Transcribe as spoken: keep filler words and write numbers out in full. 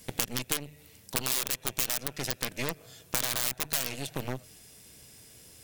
que permiten como recuperar lo que se perdió. Para la época de ellos, pues no.